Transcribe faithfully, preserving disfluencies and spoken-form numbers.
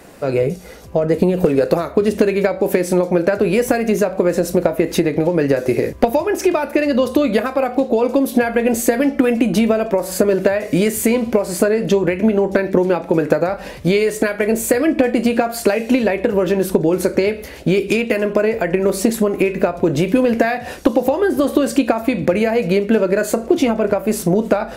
आ गया ये, और देखेंगे खुल गया। तो हाँ, कुछ इस तरीके का आपको फेस अनलॉक मिलता है। तो ये सारी चीजें आपको वैसे इसमें काफी अच्छी देखने को मिल जाती है। परफॉर्मेंस की बात करेंगे दोस्तों, यहाँ पर आपको Qualcomm Snapdragon सेवन ट्वेंटी जी वाला प्रोसेसर मिलता है। ये सेम प्रोसेसर है जो Redmi Note नाइन Pro में आपको मिलता था। ये Snapdragon सेवन थर्टी जी का आप स्लाइटली लाइटर वर्जन इसको बोल सकते हैं। ये एट एन एम पर है, Adreno सिक्स वन एट का आपको जीपीयू मिलता है। तो परफॉर्मेंस दोस्तों इसकी काफी बढ़िया है, गेम प्ले वगैरह सब कुछ यहाँ पर काफी स्मूथ था।